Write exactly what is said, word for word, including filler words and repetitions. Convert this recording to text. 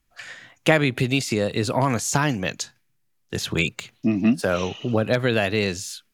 Gabby Panicia is on assignment this week. Mm-hmm. So whatever that is,